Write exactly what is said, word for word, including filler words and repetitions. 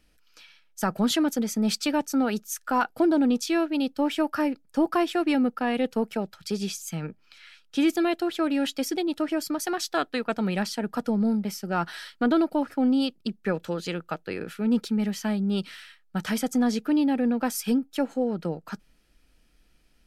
さあ今週末ですね、しちがつのいつか、今度の日曜日に投票会投開票日を迎える東京都知事選。期日前投票を利用してすでに投票を済ませましたという方もいらっしゃるかと思うんですが、まあ、どの候補に一票を投じるかというふうに決める際に、まあ、大切な軸になるのが選挙報道か